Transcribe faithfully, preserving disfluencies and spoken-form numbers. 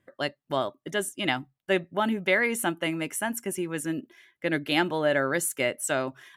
like, well, it does, you know, the one who buries something makes sense because he wasn't going to gamble it or risk it. So